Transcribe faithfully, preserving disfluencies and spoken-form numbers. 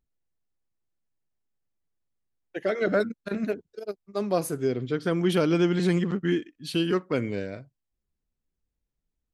E kanka ben ben de bundan bahsediyorum. Çok sen bu işi halledebileceğin gibi bir şey yok bende ya.